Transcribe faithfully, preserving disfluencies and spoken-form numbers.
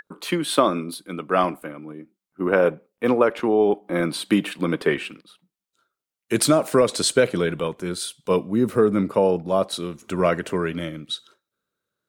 two sons in the Brown family who had intellectual and speech limitations. It's not for us to speculate about this, but we've heard them called lots of derogatory names.